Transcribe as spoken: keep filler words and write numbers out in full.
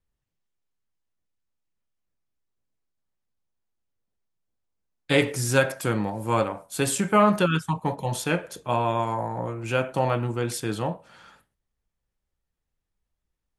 Exactement, voilà. C'est super intéressant comme concept. Euh, j'attends la nouvelle saison.